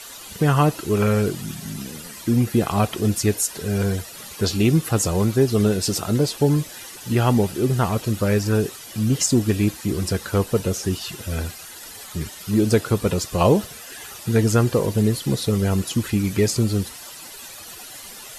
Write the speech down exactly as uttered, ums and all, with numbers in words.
mehr hat oder irgendwie Art uns jetzt äh, das Leben versauen will, sondern es ist andersrum. Wir haben auf irgendeine Art und Weise nicht so gelebt, wie unser Körper das sich, äh, wie unser Körper das braucht, unser gesamter Organismus, sondern wir haben zu viel gegessen, sind